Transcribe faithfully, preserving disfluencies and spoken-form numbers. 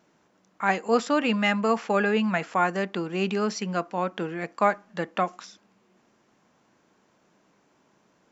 I also remember following my father to Radio Singapore to record the talks